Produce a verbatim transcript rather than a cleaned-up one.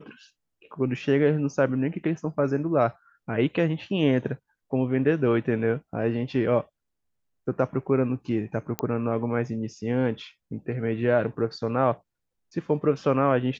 Quando chega, eles não sabem nem o que que eles estão fazendo lá. Aí que a gente entra como vendedor, entendeu? Aí a gente, ó, você tá procurando o quê? Tá procurando algo mais iniciante, intermediário, um profissional? Se for um profissional, a gente